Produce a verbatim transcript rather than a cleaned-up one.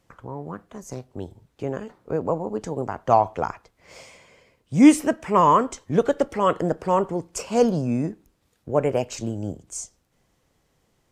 Well, what does that mean? Do you know? What are we talking about? Dark light. Use the plant, look at the plant, and the plant will tell you what it actually needs.